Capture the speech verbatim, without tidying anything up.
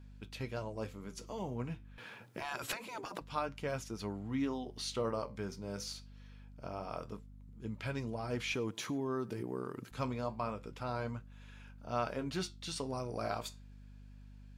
to take on a life of its own. And thinking about the podcast as a real startup business, uh, the impending live show tour they were coming up on at the time, uh, and just, just a lot of laughs.